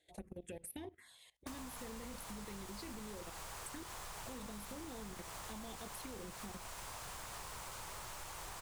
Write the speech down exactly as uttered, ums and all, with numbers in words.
muhatap olacaksam hemen üzerinde hepsini de İngilizce biliyorlar. O yüzden sorun olmuyor. Ama atıyorum